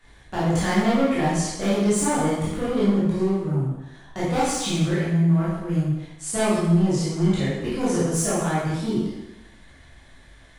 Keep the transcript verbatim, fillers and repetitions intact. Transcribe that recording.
By the time they were dressed, they had decided to put it in the blue room, a guest chamber in the north wing, seldom used in winter because it was so hard to heat.